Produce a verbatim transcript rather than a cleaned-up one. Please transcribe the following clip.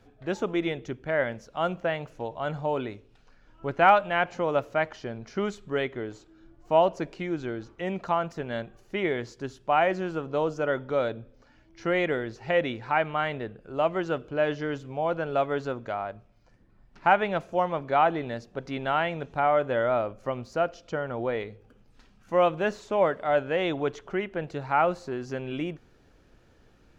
disobedient to parents, unthankful, unholy, without natural affection, truce breakers, false accusers, incontinent, fierce, despisers of those that are good, traitors, heady, high-minded, lovers of pleasures more than lovers of God, having a form of godliness, but denying the power thereof, from such turn away. For of this sort are they which creep into houses and lead